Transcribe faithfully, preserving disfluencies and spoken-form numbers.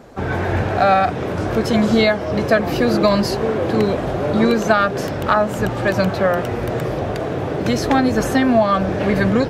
Uh, putting here little fuse guns to use that as the presenter. This one is the same one with a Bluetooth